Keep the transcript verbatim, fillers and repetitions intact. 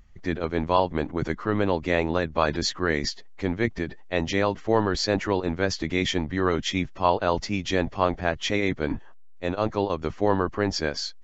of involvement with a criminal gang led by disgraced, convicted, and jailed former Central Investigation Bureau Chief Paul Lt. Gen Pongpat Chayapan, an uncle of the former princess.